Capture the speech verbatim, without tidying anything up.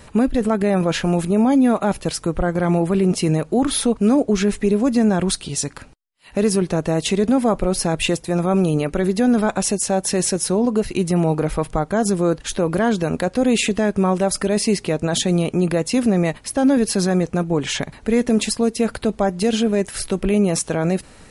Мы предлагаем вашему вниманию авторскую программу Валентины Урсу, но уже в переводе на русский язык. Результаты очередного опроса общественного мнения, проведенного Ассоциацией социологов и демографов, показывают, что граждан, которые считают молдавско-российские отношения негативными, становится заметно больше. При этом число тех, кто поддерживает вступление страны